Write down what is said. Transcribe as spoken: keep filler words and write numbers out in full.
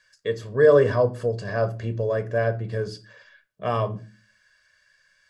it's really helpful to have people like that because um,